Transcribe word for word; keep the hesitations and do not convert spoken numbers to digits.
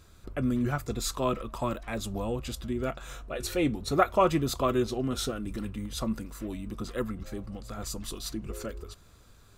and then you have to discard a card as well just to do that, but it's Fabled. So that card you discarded is almost certainly going to do something for you, because every Fabled monster has some sort of stupid effect that's